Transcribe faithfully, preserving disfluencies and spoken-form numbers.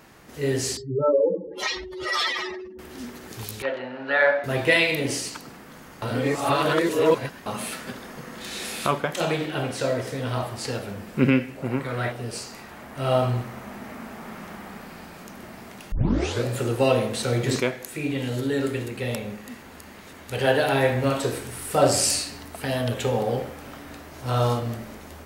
is low. Get in there. My gain is off. Okay. I mean, I mean, sorry, three and a half and seven. Mm-hmm. Mm-hmm. Go like this. Um, for the volume, so you just okay. feed in a little bit of the gain. But I, I'm not a fuzz fan at all. Um,